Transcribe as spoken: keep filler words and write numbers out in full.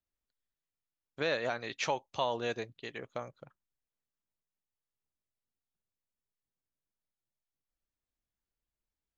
Ve yani çok pahalıya denk geliyor kanka.